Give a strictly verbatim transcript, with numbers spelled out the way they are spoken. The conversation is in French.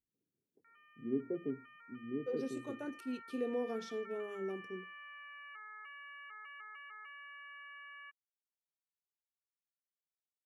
Je l'ai fait aussi, je l'ai Donc je fait suis aussi. contente qu'il qu'il est mort en changeant l'ampoule.